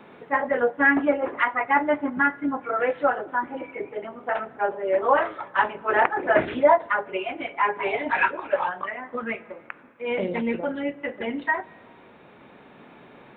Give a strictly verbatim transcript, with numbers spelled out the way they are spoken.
de Los Ángeles, a sacarles el máximo provecho a los ángeles que tenemos a nuestro alrededor, a mejorar nuestras vidas, a creer en, a creer en Dios, ¿verdad, Andrea? Correcto. El teléfono es setenta